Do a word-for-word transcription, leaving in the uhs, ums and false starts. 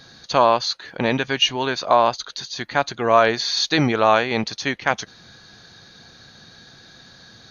task, an individual is asked to categorize stimuli into two categories.